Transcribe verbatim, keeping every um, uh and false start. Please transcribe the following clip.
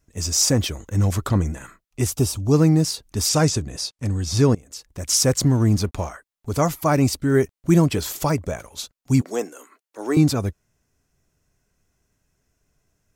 is essential in overcoming them. It's this willingness, decisiveness, and resilience that sets Marines apart. With our fighting spirit, we don't just fight battles, we win them. Marines are the